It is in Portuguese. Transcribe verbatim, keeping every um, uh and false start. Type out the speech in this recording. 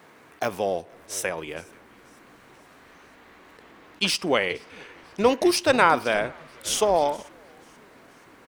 Avó Célia. Isto é, não custa nada, só